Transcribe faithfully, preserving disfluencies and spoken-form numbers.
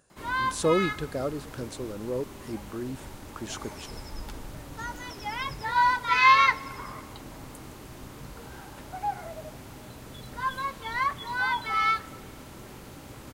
And so he took out his pencil and wrote a brief prescription.